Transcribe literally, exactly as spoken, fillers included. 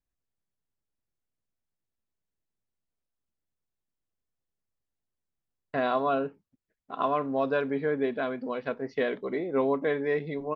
হ্যাঁ, আমার আমার মজার বিষয় যেটা আমি তোমার সাথে শেয়ার করি, রোবটের যে হিউম্যান